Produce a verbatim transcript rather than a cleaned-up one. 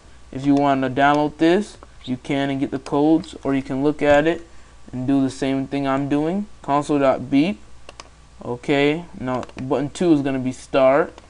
If you want to download this, you can and get the codes, or you can look at it and do the same thing I'm doing. Console.beep. Okay, now button two is going to be start.